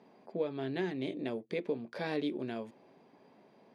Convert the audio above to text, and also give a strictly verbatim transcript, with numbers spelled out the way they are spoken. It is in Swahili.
kuwa manane na upepo mkali una